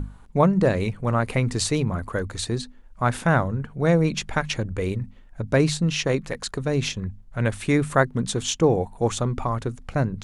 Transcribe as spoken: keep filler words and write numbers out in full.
One day, when I came to see my crocuses, I found, where each patch had been, a basin-shaped excavation and a few fragments of stalk or some part of the plant.